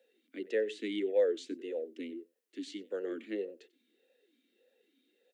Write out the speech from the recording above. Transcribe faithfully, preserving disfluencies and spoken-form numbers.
I dare say you are, said the old dame, to see Bernard hanged.